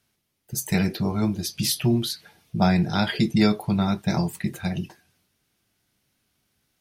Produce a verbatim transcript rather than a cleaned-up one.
Das Territorium des Bistums war in Archidiakonate aufgeteilt.